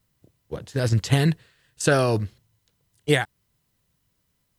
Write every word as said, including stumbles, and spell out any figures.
what, two thousand ten. So yeah,